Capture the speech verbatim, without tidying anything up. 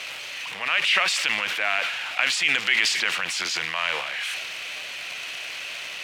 When I trust him with that, I've seen the biggest differences in my life.